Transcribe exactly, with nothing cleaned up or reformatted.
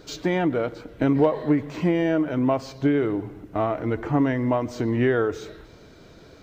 Stand it and what we can and must do uh, in the coming months and years.